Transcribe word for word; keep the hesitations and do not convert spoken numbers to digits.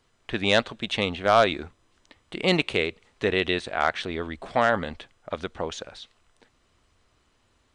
to the enthalpy change value to indicate that it is actually a requirement of the process.